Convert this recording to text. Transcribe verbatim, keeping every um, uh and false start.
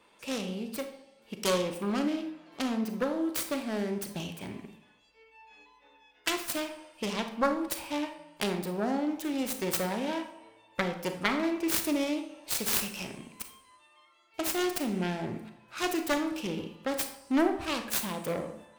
Kate, he gave money and bought the handmaiden. After he had bought her and won to his desire, by divine destiny she sickened. A certain man had a donkey but no pack saddle,